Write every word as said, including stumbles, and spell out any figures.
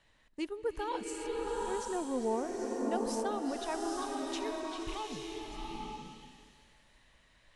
Leave him with us. There is no reward, no sum which I will not cheerfully pay.